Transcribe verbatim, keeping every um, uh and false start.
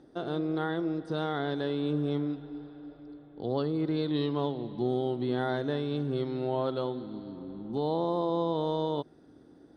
أنعمت عليهم غير المغضوب عليهم ولا الضالين.